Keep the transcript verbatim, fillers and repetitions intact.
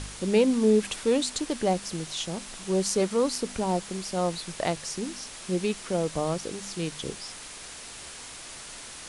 The men moved first to the blacksmith shop, where several supplied themselves with axes, heavy crowbars, and sledges.